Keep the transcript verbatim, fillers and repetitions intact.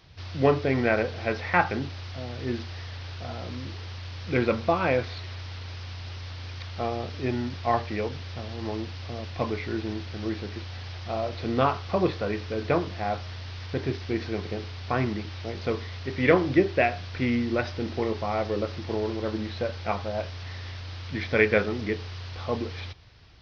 one thing that has happened uh, is um, there's a bias uh, in our field uh, among uh, publishers and, and researchers uh, to not publish studies that don't have statistically significant findings, right? So if you don't get that p less than zero point zero five or less than zero point zero one, whatever you set out at, your study doesn't get published.